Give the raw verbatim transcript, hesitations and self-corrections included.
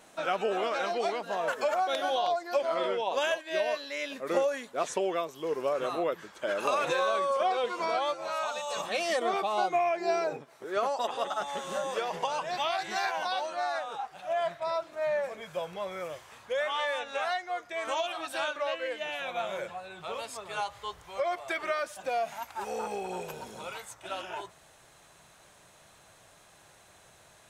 Jag vågar, jag vågar fan inte. Upp Johan, upp Johan. Vad är det lill pojk? Jag såg hans lurvar, jag vågar inte tävla. Ja, det är lugnt, lugnt. Ha lite mer fan. Magen! Ja. Ja. Det är fan med! Det är fan med! Får ni damma nu då? Det är med! En gång till! Har vi så en bra bild? Han har skrattat för. Upp till bröstet! Har du skrattat?